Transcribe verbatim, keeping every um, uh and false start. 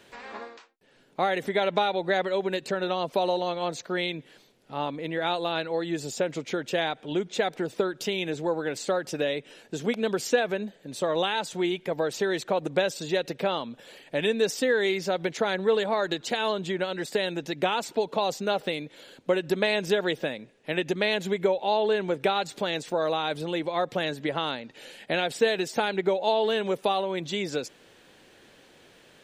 All right, if you got a Bible, grab it, open it, turn it on, follow along on screen um, in your outline, or use the Central Church app. Luke chapter thirteen is where we're going to start today. This is week number seven, and it's our last week of our series called The Best Is Yet to Come. And in this series, I've been trying really hard to challenge you to understand that the gospel costs nothing, but it demands everything. And it demands we go all in with God's plans for our lives and leave our plans behind. And I've said it's time to go all in with following Jesus.